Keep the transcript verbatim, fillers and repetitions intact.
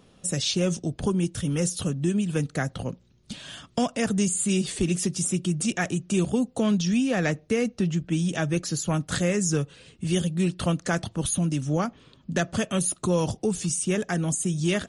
s'achève au premier trimestre deux mille vingt-quatre. En R D C, Félix Tshisekedi a été reconduit à la tête du pays avec soixante-treize virgule trente-quatre pour cent des voix, d'après un score officiel annoncé hier